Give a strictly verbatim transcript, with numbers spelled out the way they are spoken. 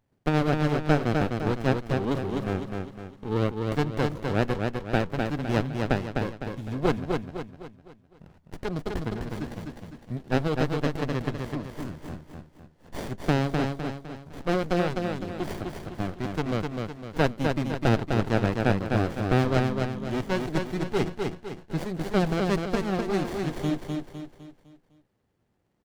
八万六万的国家国土呢，我真的怀的百分之两百的疑问，根本不可能的事情。然后，然后再看看这个数字，十八万，八万八万也不少啊，对这么占地并不大的国家来看的话，八万也算是个军队。可是你知道吗？在在那个位置，